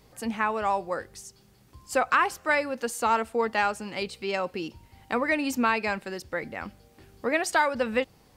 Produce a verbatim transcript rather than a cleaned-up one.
and how it all works. So I spray with the SATA four thousand H V L P, and we're going to use my gun for this breakdown. We're going to start with a